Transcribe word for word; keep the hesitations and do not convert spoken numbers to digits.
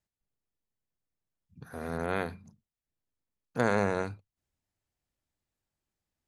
อ่าอ่า